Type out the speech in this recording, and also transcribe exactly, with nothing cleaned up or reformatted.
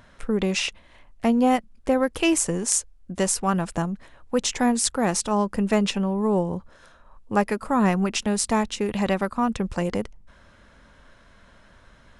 prudish, and yet there were cases, this one of them, which transgressed all conventional rule, like a crime which no statute had ever contemplated.